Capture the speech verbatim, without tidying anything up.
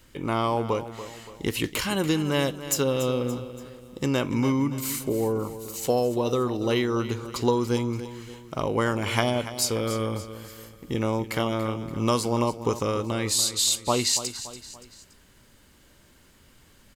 now, but if you're kind of in that uh, in that mood for fall weather, layered clothing, uh, wearing a hat, uh, you know, kind of nuzzling up with a nice spiced